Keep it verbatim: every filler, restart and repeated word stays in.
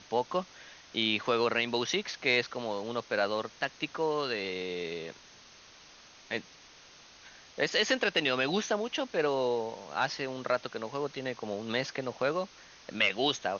poco. Y juego Rainbow Six, que es como un operador táctico de... Es, es entretenido, me gusta mucho, pero hace un rato que no juego, tiene como un mes que no juego. Me gusta,